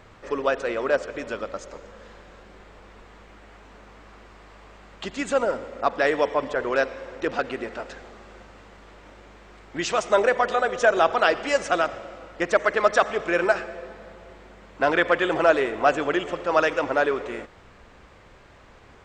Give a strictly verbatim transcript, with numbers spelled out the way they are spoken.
फुलवायचा एवढ्यासाठी जगत असतात. किती जण आपल्या आई बापांच्या डोळ्यात ते भाग्य देतात. विश्वास नांगरे पाटलांना विचारलं, आपण आयपीएस झालात, याच्या पाठीमागची आपली प्रेरणा? नांगरे पाटील म्हणाले, माझे वडील फक्त मला एकदा म्हणाले होते,